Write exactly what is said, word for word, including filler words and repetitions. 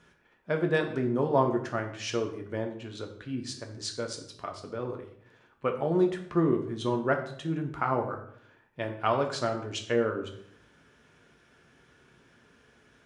evidently no longer trying to show the advantages of peace and discuss its possibility, but only to prove his own rectitude and power and Alexander's errors.